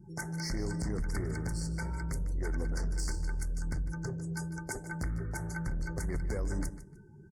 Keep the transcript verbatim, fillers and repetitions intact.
Shield your fears, your laments. From your belly